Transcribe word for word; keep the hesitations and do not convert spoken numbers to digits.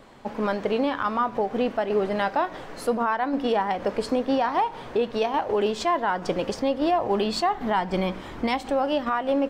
मुख्यमंत्री ने अमा पोखरी परियोजना का शुभारंभ किया है। तो किसने किया है? ये किया है उड़ीसा राज्य ने। किसने किया? उड़ीसा राज्य ने। नेक्स्ट होगी हाल ही में